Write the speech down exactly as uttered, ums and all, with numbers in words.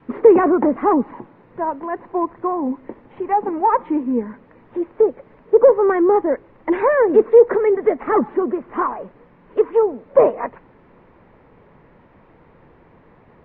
Stay out of this house. Doug, let's both go. She doesn't want you here. He's sick. You go for my mother. And hurry. If you come into this house, you'll decide. If you dare.